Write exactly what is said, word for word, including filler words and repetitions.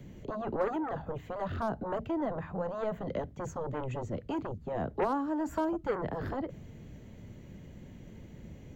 ويمنح الفلاحة مكانة محورية في الاقتصاد الجزائري. وعلى صعيد آخر